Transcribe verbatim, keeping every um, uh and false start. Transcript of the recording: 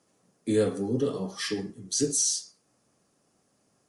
Er wurde auch schon im Sitz